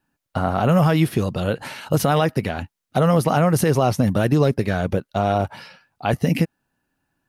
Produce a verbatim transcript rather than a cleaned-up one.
Uh, I don't know how you feel about it. Listen, I like the guy. I don't know his, I don't want to say his last name, but I do like the guy. But uh, I think